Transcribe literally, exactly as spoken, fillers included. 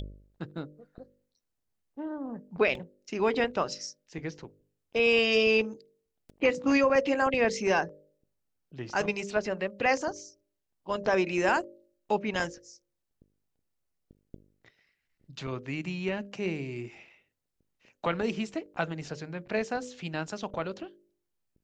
Bueno, sigo yo entonces. Sigues tú. Eh, ¿qué estudió Betty en la universidad? Listo. ¿Administración de empresas, contabilidad o finanzas? Yo diría que... ¿Cuál me dijiste? ¿Administración de empresas, finanzas o cuál otra?